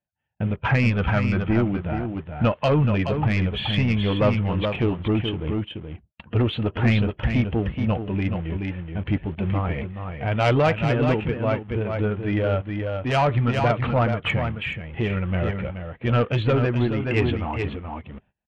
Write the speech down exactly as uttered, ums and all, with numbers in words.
and the pain of having to deal with that. Not only the pain of seeing your loved ones killed brutally, but also the pain of people not believing you and people denying. And I liken it a little bit like the the the, uh, the, uh, the argument about climate change here in America. You know, as though there really is an argument.